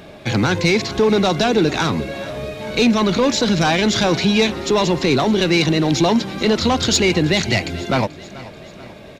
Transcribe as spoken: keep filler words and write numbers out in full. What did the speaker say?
gemaakt heeft, tonen dat duidelijk aan. Een van de grootste gevaren schuilt hier, zoals op veel andere wegen in ons land, in het gladgesleten wegdek, waarop